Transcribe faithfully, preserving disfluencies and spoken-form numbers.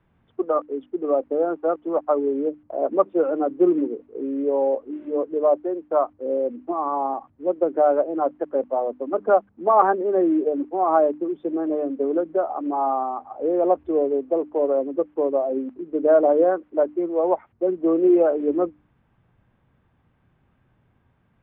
isku dhibaateeyaan sababtu waxa weeye ma fiicna dulmiga iyo iyo dhibaateynta muxuu ahaa wadankaaga inaad ka qayb qaadato marka ma ahan inay muxuu ahaa u sameynayaan dawladda ama iyaga laftooda dalkooda ama dadkooda ay u dadaalayaan laakiin waa wax dan gooniya iyo